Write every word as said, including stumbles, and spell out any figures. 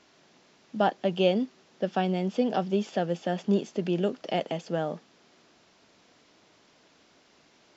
but again the financing of these services needs to be looked at as well